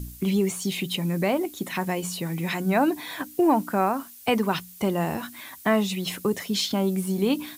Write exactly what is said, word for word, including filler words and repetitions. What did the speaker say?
lui aussi futur Nobel, qui travaille sur l'uranium, ou encore Edward Teller, un juif autrichien exilé